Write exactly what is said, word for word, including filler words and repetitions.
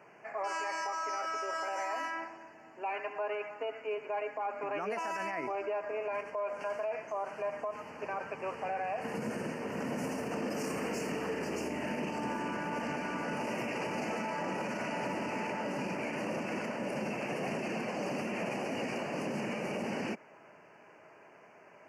और प्लेटफॉर्म किनारे पे दूर खड़े रहें। लाइन नंबर एक से तेज गाड़ी पास हो रही है, कोई भी यात्री लाइन क्रॉस न करे और प्लेटफॉर्म किनारे पे दूर खड़े रहे।